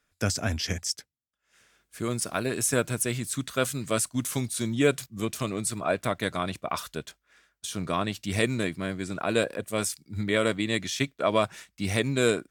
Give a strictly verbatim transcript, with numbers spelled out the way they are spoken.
das einschätzt. Für uns alle ist ja tatsächlich zutreffend, was gut funktioniert, wird von uns im Alltag ja gar nicht beachtet. Schon gar nicht die Hände. Ich meine, wir sind alle etwas mehr oder weniger geschickt, aber die Hände